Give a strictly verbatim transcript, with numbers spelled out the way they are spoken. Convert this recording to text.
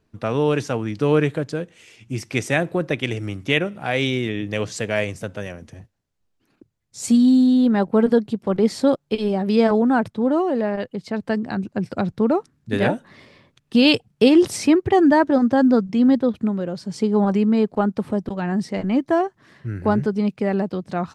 contadores, auditores, ¿cachai? Y que se dan cuenta que les mintieron, ahí el negocio se cae instantáneamente. Sí, me acuerdo que por eso eh, había uno, Arturo, el, Ar- el Shark Tank Ar- Ar- Arturo, ¿Ya, ¿ya? ya? Que él siempre andaba preguntando, dime tus números, así como dime cuánto fue tu ganancia neta, Ujú. cuánto tienes que darle a tus trabajadores